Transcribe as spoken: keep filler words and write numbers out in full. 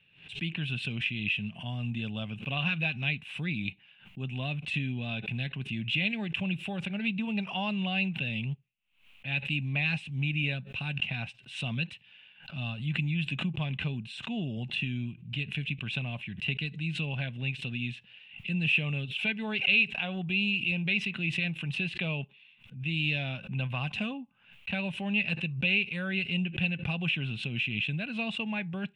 Speakers Association on the eleventh, but I'll have that night free. Would love to uh, connect with you. January twenty-fourth, I'm going to be doing an online thing at the Mass Media Podcast Summit. Uh, you can use the coupon code SCHOOL to get fifty percent off your ticket. These will have links to these in the show notes. February eighth, I will be in basically San Francisco, the uh, Novato, California, at the Bay Area Independent Publishers Association. That is also my birthday.